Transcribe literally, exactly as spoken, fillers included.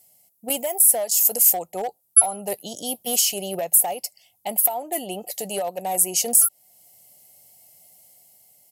We then searched for the photo on the E E P Shiri website and found a link to the organization's